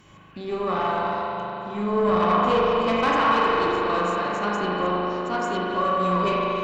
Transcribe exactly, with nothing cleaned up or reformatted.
You are, you are. Okay, you can find something to eat first, like some simple, some simple meal. Okay,